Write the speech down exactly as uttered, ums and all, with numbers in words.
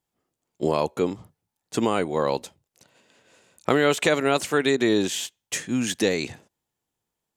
Welcome to my world. I'm your host, Kevin Rutherford. It is Tuesday,